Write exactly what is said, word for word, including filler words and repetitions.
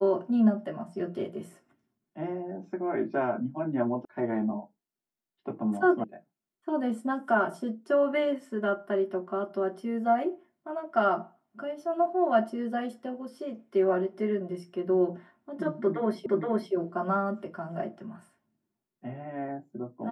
になってます、予定です。えー、すごい。じゃあ、日本にはもっと海外の人ともそうで住んで。そうです。なんか出張ベースだったりとか、あとは駐在、まあ、なんか会社の方は駐在してほしいって言われてるんですけど、まあ、ちょっとうんうん。どうしどうしようかなって考えてます。えー、すごく